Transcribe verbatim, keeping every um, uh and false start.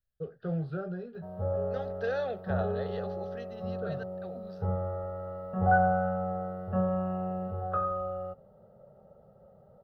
Estão usando ainda? Não estão, cara. E o Frederico ainda usa.